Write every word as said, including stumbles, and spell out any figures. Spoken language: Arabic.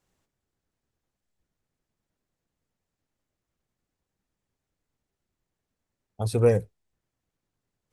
حاسبات.